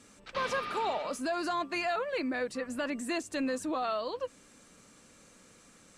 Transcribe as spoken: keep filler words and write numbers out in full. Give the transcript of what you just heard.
But of course, those aren't the only motives that exist in this world.